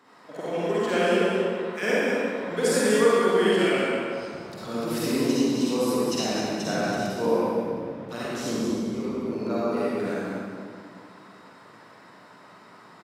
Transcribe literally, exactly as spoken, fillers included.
kuva mu kurikiranye mbese niba tukurikirana tukaba dufite n'ikindi kibazo cyane cyane siporo parikingi yo ku ngabo ya Uganda